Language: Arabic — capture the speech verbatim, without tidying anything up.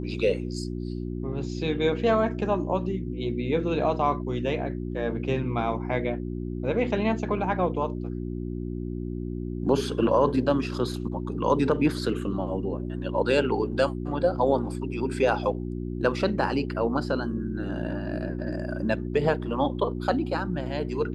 مش جاهز. بس بيبقى في اوقات كده القاضي بي- بيفضل يقطعك ويضايقك بكلمة او حاجة، ده بيخليني انسى كل حاجة واتوتر. بص، القاضي ده مش خصمك، القاضي ده بيفصل في الموضوع. يعني القضية اللي قدامه ده هو المفروض يقول فيها حكم. لو شد عليك او مثلا آه، نبهك لنقطة، خليك يا عم هادي وارجع